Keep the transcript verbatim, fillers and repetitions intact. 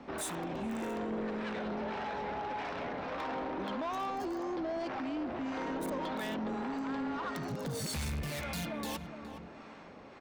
to you. The more you make me feel so brand new.